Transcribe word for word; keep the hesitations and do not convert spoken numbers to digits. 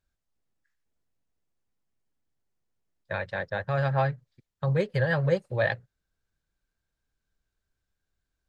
Trời trời trời, thôi thôi thôi, không biết thì nói không biết vậy.